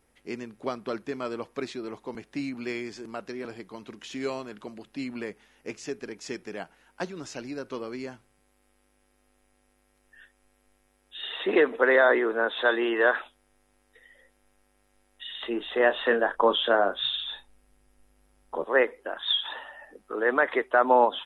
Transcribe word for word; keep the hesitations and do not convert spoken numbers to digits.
en, en cuanto al tema de los precios de los comestibles, materiales de construcción, el combustible, etcétera, etcétera. ¿Hay una salida todavía? Siempre hay una salida si se hacen las cosas correctas. El problema es que estamos